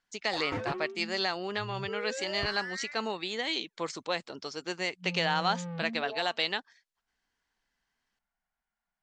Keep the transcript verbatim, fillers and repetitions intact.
Música lenta, a partir de la una más o menos recién era la música movida y por supuesto, entonces te, te te quedabas, para que Mm. valga la pena,